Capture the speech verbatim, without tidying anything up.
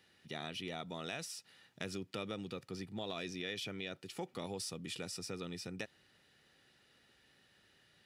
Ázsiában lesz. Ezúttal bemutatkozik Malajzia, és emiatt egy fokkal hosszabb is lesz a szezon, hiszen de